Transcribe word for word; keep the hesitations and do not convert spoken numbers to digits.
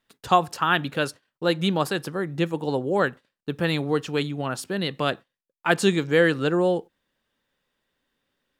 tough time because, like Nemo said, it's a very difficult award depending on which way you want to spin it. But I took it very literal.